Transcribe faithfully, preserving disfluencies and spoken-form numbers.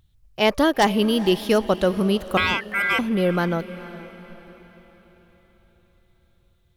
এটা কাহিনী দেশীয় পটভূমিত নিৰ্মাণত